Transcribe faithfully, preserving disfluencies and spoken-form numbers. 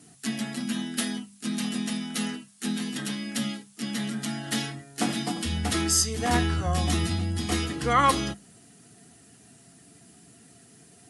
You see that girl? The girl